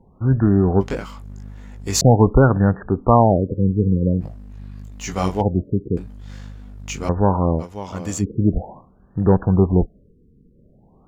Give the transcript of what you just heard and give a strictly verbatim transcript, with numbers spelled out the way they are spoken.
de repères. Et sans repères, eh bien, tu peux pas grandir normalement. Tu vas avoir des séquelles. Tu vas avoir, euh, avoir un déséquilibre dans ton développement.